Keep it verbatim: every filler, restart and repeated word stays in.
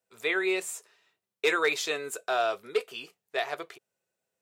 various iterations of Mickey that have appeared.